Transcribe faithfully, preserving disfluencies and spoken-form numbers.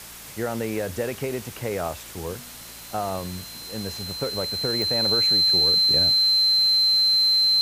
You're on the uh, Dedicated to Chaos tour, um, and this is the thir like the thirtieth anniversary tour. Yeah.